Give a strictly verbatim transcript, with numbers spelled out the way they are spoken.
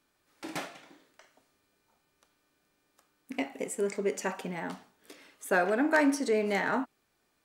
Yep, it's a little bit tacky now. So what I'm going to do now